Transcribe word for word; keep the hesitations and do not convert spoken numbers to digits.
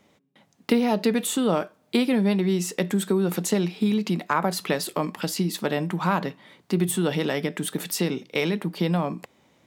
Det her, det betyder ikke nødvendigvis, at du skal ud og fortælle hele din arbejdsplads om præcis, hvordan du har det. Det betyder heller ikke, at du skal fortælle alle, du kender om,